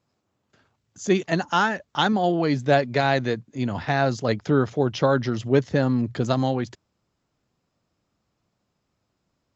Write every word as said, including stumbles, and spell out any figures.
See, and I, I'm always that guy that, you know, has like three or four chargers with him because I'm always